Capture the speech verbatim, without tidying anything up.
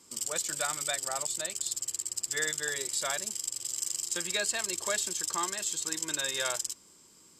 Western diamondback rattlesnakes. Very, very exciting. So if you guys have any questions or comments, just leave them in the uh,